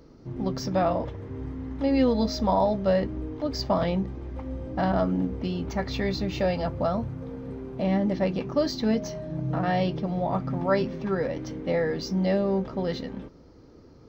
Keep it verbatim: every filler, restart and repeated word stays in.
looks about maybe a little small, but looks fine. Um, the textures are showing up well, and if I get close to it, I can walk right through it. There's no collision.